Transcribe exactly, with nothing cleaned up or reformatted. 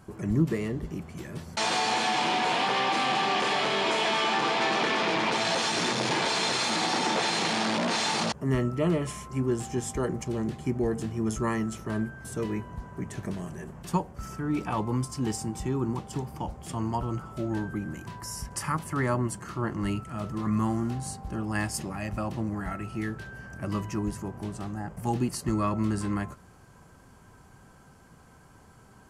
a new band A P S, and then Dennis, he was just starting to learn the keyboards, and he was Ryan's friend, so we, we took him on in. Top three albums to listen to, and what's your thoughts on modern horror remakes? Top three albums currently, uh, the Ramones, their last live album, We're Outta Here. I love Joey's vocals on that. Volbeat's new album is in my